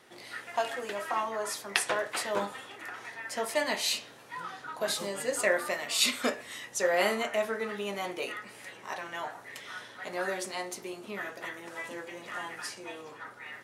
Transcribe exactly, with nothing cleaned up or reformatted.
Hopefully you'll follow us from start till till finish. Question is, is there a finish? Is there an, ever going to be an end date? I don't know. I know there's an end to being here, but I mean, will there be an end to